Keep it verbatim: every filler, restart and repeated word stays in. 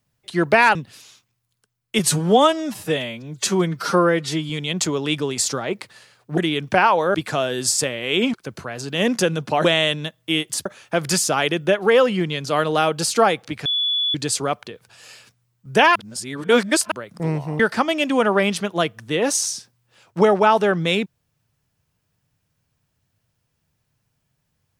your battle. It's one thing to encourage a union to illegally strike in power because, say, the president and the party, when it's have decided that rail unions aren't allowed to strike because it's disruptive. That break the law. You're coming into an arrangement like this, where while there may